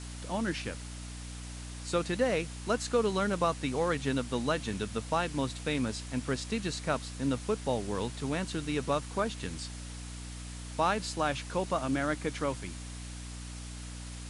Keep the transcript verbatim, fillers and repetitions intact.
ownership. So today, let's go to learn about the origin of the legend of the five most famous and prestigious cups in the football world to answer the above questions. five Copa America Trophy.